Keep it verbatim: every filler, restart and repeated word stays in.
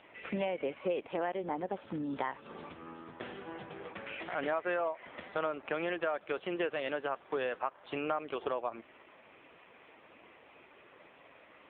분야에 대해 대화를 나눠봤습니다. 안녕하세요. 저는 경일대학교 신재생 에너지학부의 박진남 교수라고 합니다.